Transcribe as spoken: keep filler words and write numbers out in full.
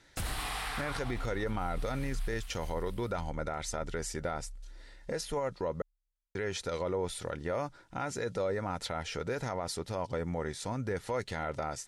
نرخ بیکاری مردان نیز به چهار و دو دهم درصد رسیده است. استوارت رابرت وزیر اشتغال استرالیا از ادعای مطرح شده توسط آقای موریسون دفاع کرده است